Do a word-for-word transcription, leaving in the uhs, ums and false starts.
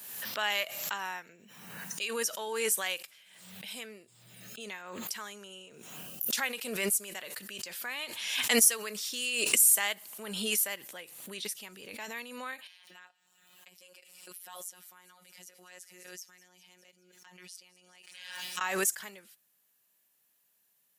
But um, it was always like him, you know, telling me, trying to convince me that it could be different. And so when he said, when he said, like, we just can't be together anymore, that, I think it, it felt so final because it was, because it was finally him understanding, like, I was kind of